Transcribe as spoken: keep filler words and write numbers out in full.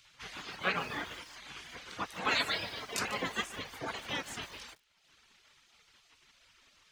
I don't know. Whatever.